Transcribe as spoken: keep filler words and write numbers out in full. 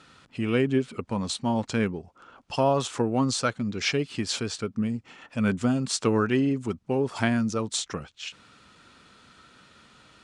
He laid it upon a small table, paused for one second to shake his fist at me, and advanced toward Eve with both hands outstretched.